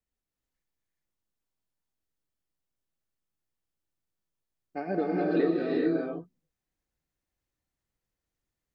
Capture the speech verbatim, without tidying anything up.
Caramba, que legal.